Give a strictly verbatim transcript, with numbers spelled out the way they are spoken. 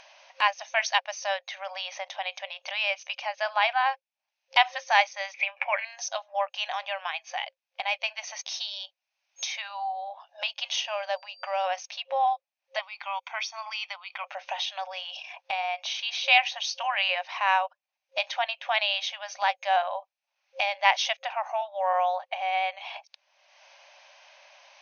as the first episode to release in twenty twenty-three is because Delilah emphasizes the importance of working on your mindset. And I think this is key to making sure that we grow as people, that we grow personally, that we grow professionally. And she shares her story of how in twenty twenty she was let go, and that shifted her whole world. And